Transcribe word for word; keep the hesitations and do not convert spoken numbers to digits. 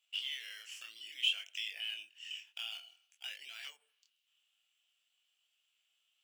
hear from you, Shakti, and uh, I, you know, I hope